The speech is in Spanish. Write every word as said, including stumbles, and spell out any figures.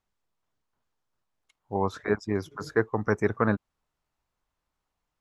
O es que si después que competir con el